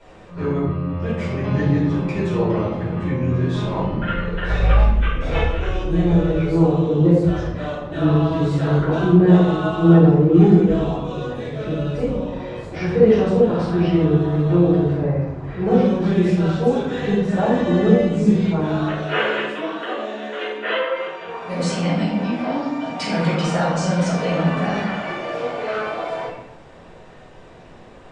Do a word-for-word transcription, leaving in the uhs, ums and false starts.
There were literally millions of kids all around the country who knew this song. Je fais des chansons parce que j'ai le don de faire. Moi, je fais des chansons d'une femme ou d'une femme. Ever seen that many people? Like two hundred fifty thousand, something like that.